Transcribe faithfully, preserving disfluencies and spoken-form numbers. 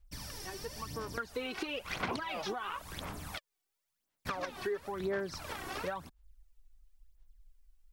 Now you get them for reverse D D T, leg drop. Like three or four years, you know.